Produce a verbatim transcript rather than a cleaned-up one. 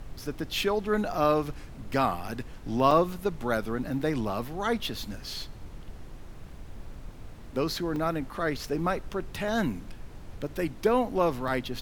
that the children of God love the brethren and they love righteousness. Those who are not in Christ, they might pretend, but they don't love righteousness.